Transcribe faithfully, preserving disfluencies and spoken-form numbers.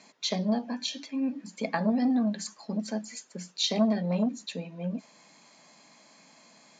Gender Budgeting ist die Anwendung des Grundsatzes des Gender Mainstreaming